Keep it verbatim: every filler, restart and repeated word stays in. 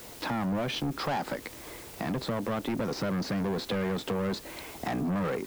Tom Rush, and Traffic. And it's all brought to you by the seven Saint Louis stereo stores and Murray.